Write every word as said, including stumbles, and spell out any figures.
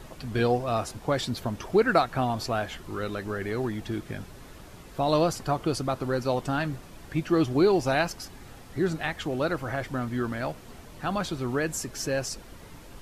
to Bill uh, some questions from twitter.com slash Redleg Radio, where you too can follow us and talk to us about the Reds all the time. Petros Wills asks, here's an actual letter for Hash Brown Viewer Mail. How much does the Reds' success